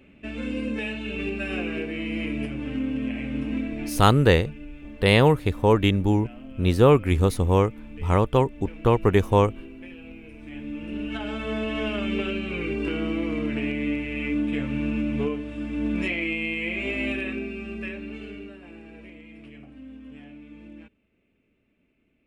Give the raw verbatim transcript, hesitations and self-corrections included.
চান্দে তেওঁৰ শেষৰ দিনবোৰ নিজৰ গৃহ চহৰ ভাৰতৰ উত্তৰ প্ৰদেশৰ